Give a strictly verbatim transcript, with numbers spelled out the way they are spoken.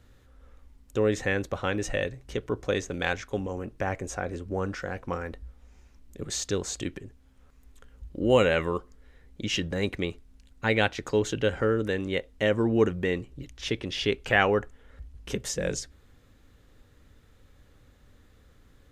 Throwing his hands behind his head, Kip replays the magical moment back inside his one-track mind. It was still stupid. Whatever. You should thank me. I got you closer to her than you ever would have been, you chicken shit coward, Kip says.